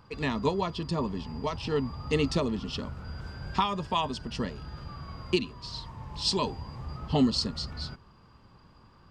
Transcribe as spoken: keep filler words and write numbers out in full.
Right now, go watch your television. Watch your any television show. How are the fathers portrayed? Idiots, slow, Homer Simpsons.